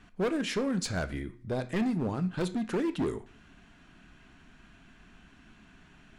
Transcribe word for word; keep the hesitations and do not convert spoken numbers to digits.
What assurance have you that anyone has betrayed you?